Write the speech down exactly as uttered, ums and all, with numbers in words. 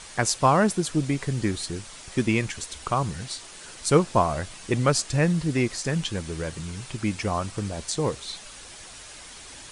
As far as this would be conducive to the interests of commerce, so far it must tend to the extension of the revenue to be drawn from that source.